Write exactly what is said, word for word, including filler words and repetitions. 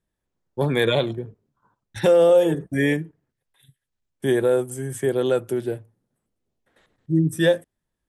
Poner algo. Ay, sí. Sí, era, sí, sí era la tuya. Ciencia